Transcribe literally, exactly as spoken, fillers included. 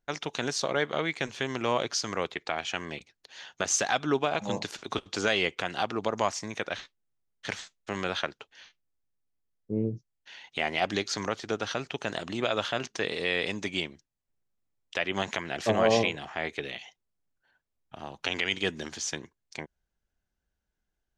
دخلته كان لسه قريب قوي، كان فيلم اللي هو اكس مراتي بتاع هشام ماجد. بس قبله بقى كنت اه. في... كنت زيك، كان قبله باربع سنين كانت اخر فيلم دخلته. مم. يعني قبل اكس مراتي ده دخلته، كان قبليه بقى دخلت اند جيم، تقريبا كان من ألفين وعشرين اه. او حاجه كده يعني. اه كان جميل جدا في السينما. كان